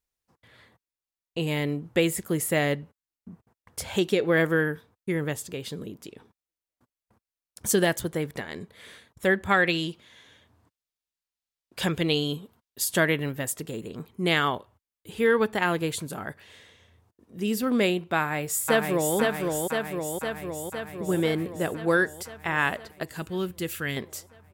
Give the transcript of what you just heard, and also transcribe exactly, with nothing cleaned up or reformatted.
and basically said, take it wherever your investigation leads you. So that's what they've done. Third party company started investigating. Now, here are what the allegations are. These were made by several, I, several, I, several, I, several, I, several women that worked at a couple of different